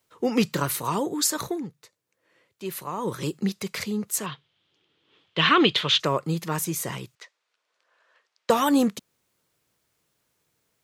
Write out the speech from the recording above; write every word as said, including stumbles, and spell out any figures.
und mit einer Frau rauskommt. Die Frau redet mit den Kindern. Der Hamid versteht nicht, was sie sagt. Da nimmt